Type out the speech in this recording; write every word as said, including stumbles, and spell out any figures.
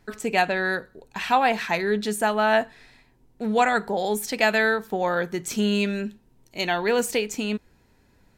together, how I hired Gisela, what our goals together for the team, in our real estate team.